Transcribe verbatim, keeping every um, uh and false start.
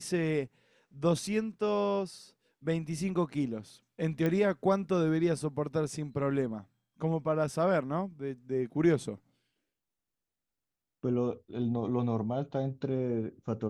Dice doscientos veinticinco kilos. En teoría, ¿cuánto debería soportar sin problema? Como para saber, ¿no? De, de curioso. Pues lo, el no- lo normal está entre